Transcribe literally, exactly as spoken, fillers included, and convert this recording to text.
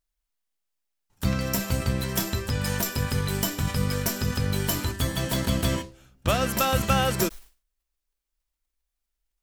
Buzz, buzz, buzz.